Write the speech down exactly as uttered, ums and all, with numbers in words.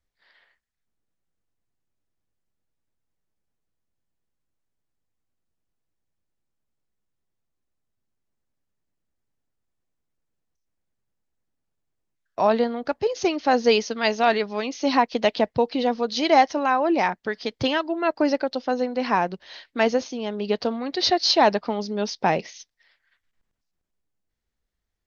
Olha, eu nunca pensei em fazer isso, mas olha, eu vou encerrar aqui daqui a pouco e já vou direto lá olhar, porque tem alguma coisa que eu tô fazendo errado. Mas assim, amiga, eu tô muito chateada com os meus pais.